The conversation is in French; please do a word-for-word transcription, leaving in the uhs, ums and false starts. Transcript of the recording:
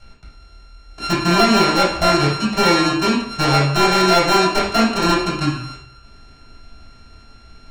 Situé en l'après de citoyenneté sera dorénavant importante pour notre pays.